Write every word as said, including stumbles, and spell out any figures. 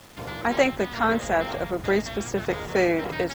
I think the concept of a breed-specific food is